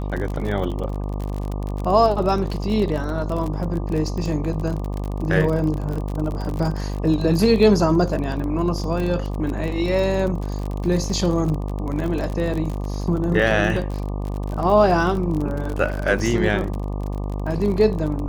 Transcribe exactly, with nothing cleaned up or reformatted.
حاجة تانية ولا لا؟ اه بعمل كتير، يعني انا طبعا بحب البلاي ستيشن جدا، دي ايه هواية من الهوايات اللي انا بحبها. ال- الفيديو جيمز عامة يعني من وانا صغير، من ايام بلاي ستيشن واحد ونعمل اتاري ونعمل الكلام ياه ده. اه يا عم، ده قديم يعني. قصتي قديم جدا، من